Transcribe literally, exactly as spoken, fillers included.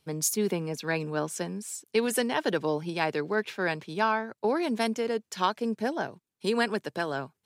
and soothing as Rainn Wilson's, it was inevitable he either worked for N P R or invented a talking pillow. He went with the pillow.